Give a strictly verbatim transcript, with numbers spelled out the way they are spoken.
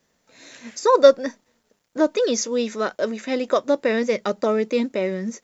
so the the thing is with uh with helicopter parents and authoritarian parents